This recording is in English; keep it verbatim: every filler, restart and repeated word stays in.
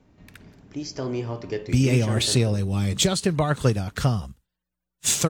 Please tell me how to get to B A R C L A Y. Justin Barclay dot com.